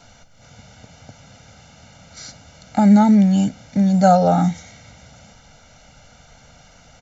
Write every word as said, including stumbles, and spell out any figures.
она мне не дала